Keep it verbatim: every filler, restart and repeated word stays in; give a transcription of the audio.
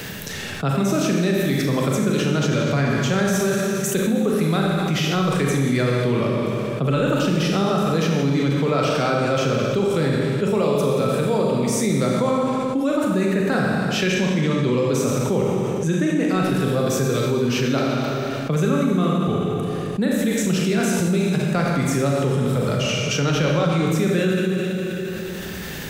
ההכנסה של נטפליקס במחצית הראשונה של אלפיים תשע עשרה הסתכמו בכמעט תשעה וחצי מיליארד דולר. אבל הרווח שנשאר אחרי שמורידים את כל ההשקעה האדירה שלה בתוכן וכל ההוצאות האחרות, ומיסים והכל, הוא רווח די קטן, שש מאות מיליון דולר בסך הכל. זה די מעט לחברה בסדר הגודל שלה. אבל זה לא נגמר פה. נטפליקס משקיעה סכומי עתק ביצירת תוכן חדש. בשנה שעברה היא הוציאה בערך